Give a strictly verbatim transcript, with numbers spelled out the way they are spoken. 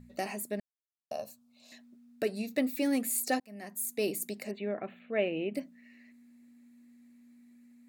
that has been abusive. But you've been feeling stuck in that space because you're afraid